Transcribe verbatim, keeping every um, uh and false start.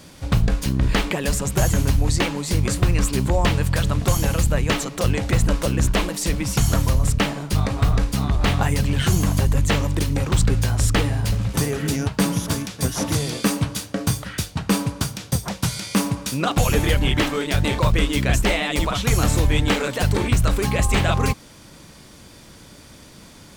Колеса сдадены в музей, музей весь вынесли вон. И в каждом доме раздается то ли песня, то ли стон. И все висит на волоске. А я гляжу на это дело в древнерусской тоске. Древнерусской тоске. На поле древней битвы нет ни копий, ни костей. Они пошли на сувениры для туристов и гостей добры.